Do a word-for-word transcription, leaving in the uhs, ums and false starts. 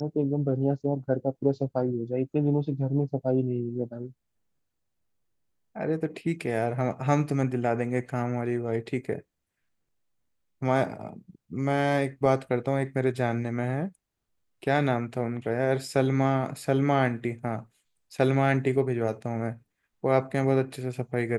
तो एकदम बढ़िया से यार घर का पूरा सफाई हो जाए, इतने दिनों से घर में सफाई नहीं हुई है भाई। अरे तो ठीक है यार, हम हम तुम्हें दिला देंगे काम वाली भाई, ठीक है। मैं मैं एक बात करता हूँ, एक मेरे जानने में है। क्या नाम था उनका यार, सलमा, सलमा आंटी, हाँ। सलमा आंटी को भिजवाता हूँ मैं। वो आपके यहाँ बहुत अच्छे से सफाई